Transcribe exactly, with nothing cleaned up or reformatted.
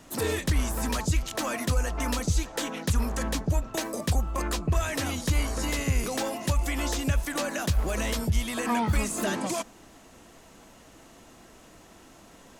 Busy machiki twari wala de machiki jumta tupopo kukopa kabana yeye go on for finish na filwala wana ingilile na pesa